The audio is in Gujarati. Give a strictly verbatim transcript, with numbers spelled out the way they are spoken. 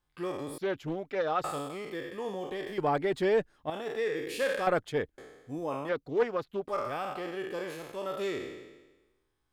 એટલો ગુસ્સે છું કે આ સંગીત એટલું મોટેથી વાગે છે અને તે વિક્ષેપકારક છે. હું અન્ય કોઈ વસ્તુ પર ધ્યાન કેન્દ્રિત કરી શકતો નથી.